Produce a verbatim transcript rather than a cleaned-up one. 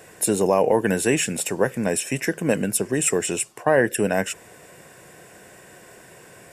allow organizations to recognize future commitments of resources prior to an actual